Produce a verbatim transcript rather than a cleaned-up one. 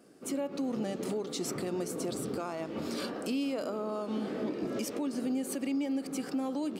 Литературная творческая мастерская и э, использование современных технологий.